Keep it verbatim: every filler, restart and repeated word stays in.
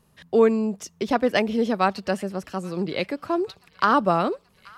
Und ich habe jetzt eigentlich nicht erwartet, dass jetzt was Krasses um die Ecke kommt. Aber